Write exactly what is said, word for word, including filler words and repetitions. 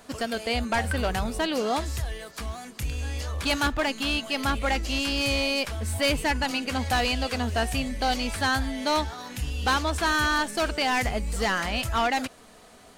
escuchándote en Barcelona. Un saludo. ¿Quién más por aquí? ¿Quién más por aquí? César también, que nos está viendo, que nos está sintonizando. Vamos a sortear ya, ¿eh? Ahora mismo.